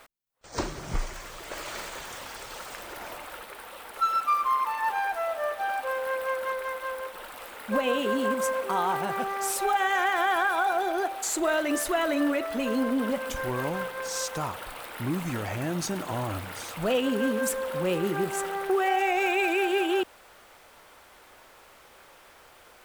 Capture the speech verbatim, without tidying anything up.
Waves are swell, swirling, swelling, rippling. Twirl, stop, move your hands and arms. Waves, waves, waves.